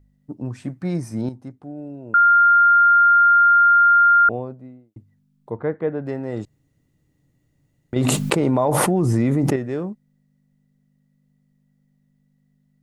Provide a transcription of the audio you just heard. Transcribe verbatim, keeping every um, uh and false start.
um chipzinho, tipo um- onde qualquer queda de energia meio que queimar o fusível, entendeu?